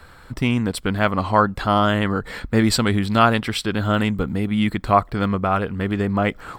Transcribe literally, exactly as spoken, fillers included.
that's been having a hard time, or maybe somebody who's not interested in hunting, but maybe you could talk to them about it and maybe they might